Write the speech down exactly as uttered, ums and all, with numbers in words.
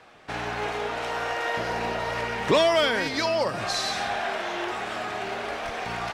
Glory! Yours.